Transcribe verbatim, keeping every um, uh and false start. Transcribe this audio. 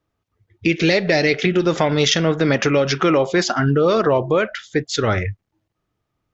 It led directly to the formation of the Meteorological Office under Robert Fitzroy.